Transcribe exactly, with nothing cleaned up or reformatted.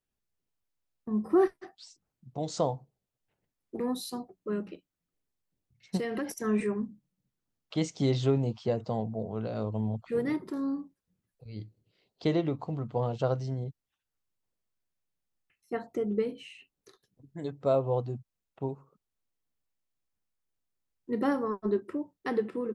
En quoi? Bon sang. Bon sang. Ouais, ok. Je savais même pas que c'était un juron. Qu'est-ce qui est jaune et qui attend? Bon, là, vraiment. Jonathan. Oui. Quel est le comble pour un jardinier? Faire tête bêche. Ne pas avoir de peau. Ne pas avoir de peau. Ah, de peau, le